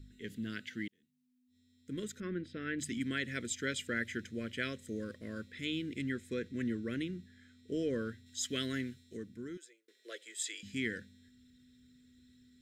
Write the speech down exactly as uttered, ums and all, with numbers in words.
if not treated. The most common signs that you might have a stress fracture to watch out for are pain in your foot when you're running, or swelling or bruising like you see here.